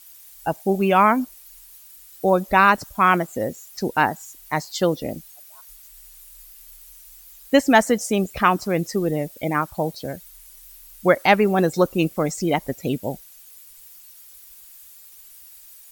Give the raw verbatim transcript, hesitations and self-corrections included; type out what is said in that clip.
of who we are or God's promises to us as children. This message seems counterintuitive in our culture, where everyone is looking for a seat at the table.